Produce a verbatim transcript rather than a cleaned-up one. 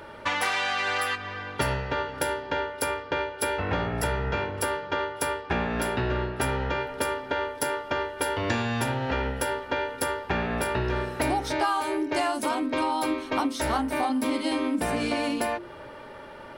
Hoch stand der Sanddorn am Strand von Hiddensee.